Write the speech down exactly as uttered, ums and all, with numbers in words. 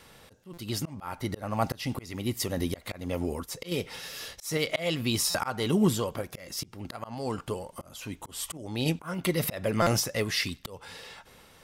tutti gli snobbati della novantacinquesima edizione degli Academy Awards. E se Elvis ha deluso perché si puntava molto uh, sui costumi, anche The Fabelmans è uscito